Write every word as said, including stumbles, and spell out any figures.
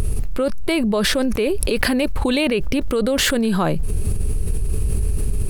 প্রত্যেক বসন্তে এখানে ফুলের একটি প্রদর্শনী হয়।